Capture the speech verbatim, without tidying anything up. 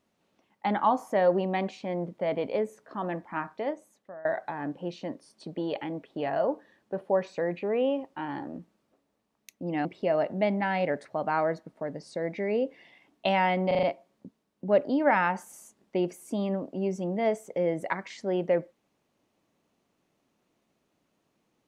And also, we mentioned that it is common practice for um, patients to be N P O before surgery, um, you know, N P O at midnight or twelve hours before the surgery. And it, what E R A S they've seen using this is actually they're